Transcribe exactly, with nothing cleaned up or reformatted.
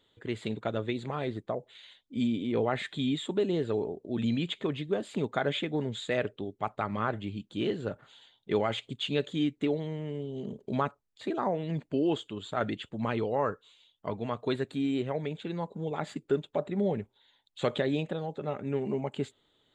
crescendo cada vez mais e tal. E, e eu acho que isso, beleza. O, o limite que eu digo é assim: o cara chegou num certo patamar de riqueza, eu acho que tinha que ter um, uma, sei lá, um imposto, sabe? Tipo, maior, alguma coisa que realmente ele não acumulasse tanto patrimônio. Só que aí entra na outra- na- nu- numa questão.